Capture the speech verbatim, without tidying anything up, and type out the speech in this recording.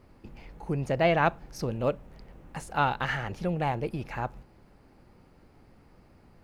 คุณจะได้รับส่วนลดอาหารที่โรงแรมได้อีกครับ